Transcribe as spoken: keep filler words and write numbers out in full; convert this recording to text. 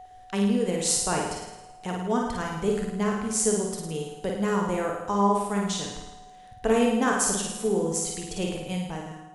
I knew their spite. At one time they could not be civil to me, but now they are all friendship. But I am not such a fool as to be taken in by them.